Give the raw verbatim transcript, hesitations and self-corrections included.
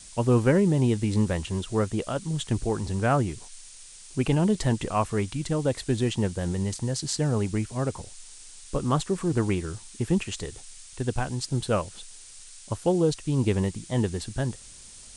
Although very many of these inventions were of the utmost importance and value, we cannot attempt to offer a detailed exposition of them in this necessarily brief article, but must refer the reader, if interested, to the patents themselves, a full list being given at the end of this appendix.